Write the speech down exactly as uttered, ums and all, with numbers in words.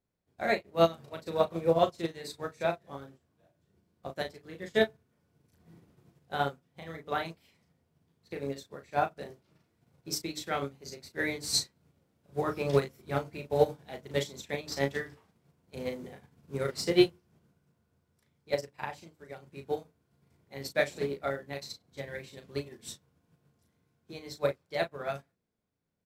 All right, well, I want to welcome you all to this workshop on authentic leadership. Um, Henry Blank is giving this workshop, and he speaks from his experience of working with young people at the Missions Training Center in uh, New York City. He has a passion for young people, and especially our next generation of leaders. He and his wife, Deborah,